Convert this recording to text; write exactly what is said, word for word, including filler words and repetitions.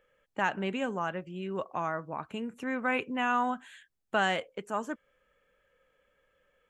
that maybe a lot of you are walking through right now, but it's also